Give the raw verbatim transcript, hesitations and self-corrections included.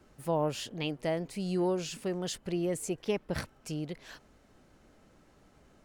Voz nem tanto, e hoje foi uma experiência que é para repetir.